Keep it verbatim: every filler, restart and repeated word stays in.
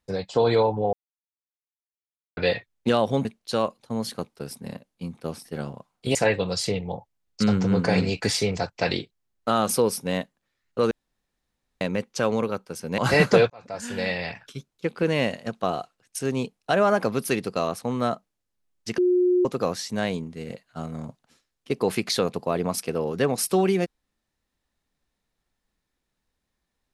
ね、教養も、で、いや、ほんとめっちゃ楽しかったですね、インターステラーは。いや最後のシーンも、ちゃんと迎えに行くシーンだったり。ああ、そうですね。めっちゃおもろかったですよね。えっと、よかったですね。結局ね、やっぱ普通に、あれはなんか物理とかはそんな時間とかはしないんで、あの、結構フィクションなとこありますけど、でもストーリーめ